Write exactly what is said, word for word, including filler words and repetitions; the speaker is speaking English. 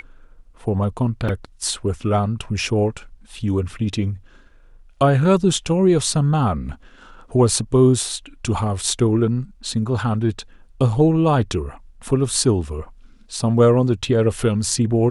for my contacts with land were short, few and fleeting, I heard the story of some man who was supposed to have stolen, single-handed, a whole lighter full of silver somewhere on the Terra Firma seaboard